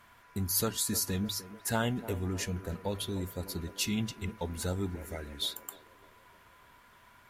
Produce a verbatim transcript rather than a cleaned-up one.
In such systems, timed evolution can also refer to the change in observable values.